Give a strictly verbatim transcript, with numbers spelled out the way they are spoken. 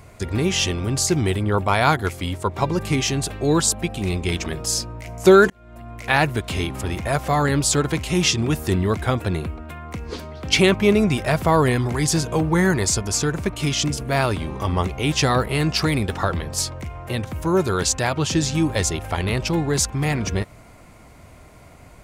designation when submitting your biography for publications or speaking engagements. Third, advocate for the F R M certification within your company. Championing the F R M raises awareness of the certification's value among H R and training departments and further establishes you as a financial risk management